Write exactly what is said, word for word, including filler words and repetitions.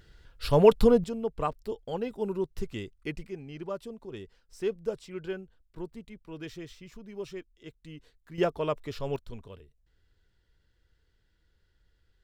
সমর্থনের জন্য প্রাপ্ত অনেক অনুরোধ থেকে এটিকে নির্বাচন করে সেভ দ্য চিলড্রেন প্রতিটি প্রদেশে শিশু দিবসের একটি ক্রিয়াকলাপকে সমর্থন করে।